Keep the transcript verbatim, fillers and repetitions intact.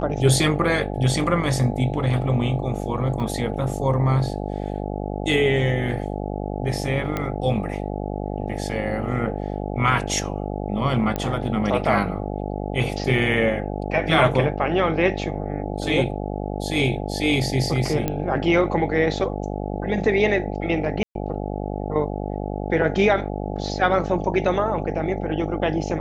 Yo parecido. siempre, yo siempre me sentí, por ejemplo, muy inconforme con ciertas formas eh, de ser hombre, de ser macho, ¿no? El macho Total. latinoamericano. Este, Que claro, igual que el con- español, de hecho, mm, también. sí, sí, sí, sí, sí, Porque sí. el- aquí como que eso realmente viene también de aquí. Pero, pero aquí ha- se avanza un poquito más, aunque también, pero yo creo que allí se